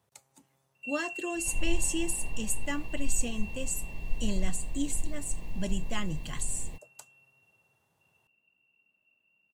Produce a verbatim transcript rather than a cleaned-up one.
Cuatro especies están presentes en las Islas Británicas.